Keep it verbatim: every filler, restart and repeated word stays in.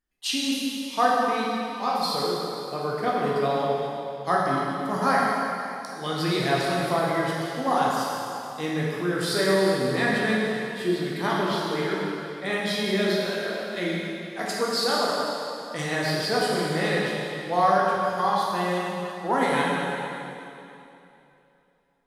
Chief Heartbeat Officer of her company called Heartbeat for Hire. Lindsay has twenty-five years plus in the career sales and management. She's an accomplished leader, and she is an expert seller and has successfully managed large cross-band brand